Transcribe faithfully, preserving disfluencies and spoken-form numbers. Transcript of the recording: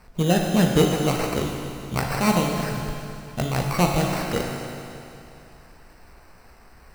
He left my big lottery, my fatherland, and my proper stick.